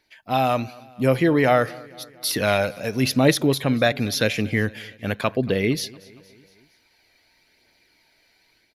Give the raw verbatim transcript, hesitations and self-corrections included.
Um, you know, here we are. t- Uh, at least my school is coming back into session here in a couple days.